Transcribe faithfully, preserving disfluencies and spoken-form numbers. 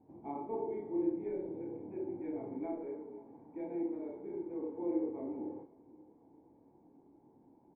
Αυτό που η πολιτεία σας επιτέθηκε να φυλάτε και να υπερασπίζετε ως βόρειο οφθαλμό.